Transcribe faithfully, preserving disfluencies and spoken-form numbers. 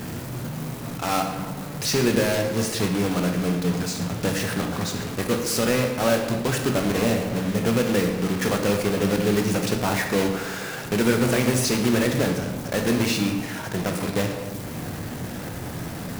a tři lidé ze středního managementu. A to je všechno. Jako, sorry, ale tu poštu tam, kde je, nedovedli doručovatelky, nedovedli lidi za přepážkou, nedovedli dokonce ani ten střední management, a je ten vyšší a ten tam furt je.